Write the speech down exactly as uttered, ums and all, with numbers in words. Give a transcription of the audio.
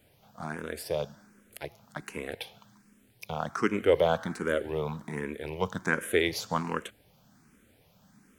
And I said, I, I can't. Uh, I couldn't go back into that room and, and look at that face one more time.